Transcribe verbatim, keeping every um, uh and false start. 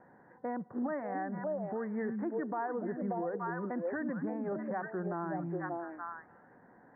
and plan for years. Take your Bibles, if you would, and turn to Daniel chapter nine.